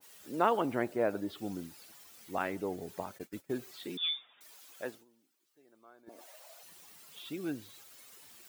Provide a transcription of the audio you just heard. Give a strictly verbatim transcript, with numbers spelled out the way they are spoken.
no one drank out of this woman's ladle or bucket because she, as we'll see in a moment, she was